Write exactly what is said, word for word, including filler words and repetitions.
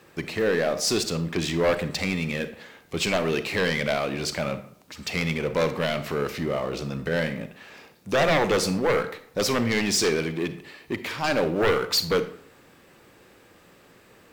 the carryout system, because you are containing it, but you're not really carrying it out. You're just kind of containing it above ground for a few hours and then burying it. That all doesn't work. That's what I'm hearing you say, that it, it, it kind of works, but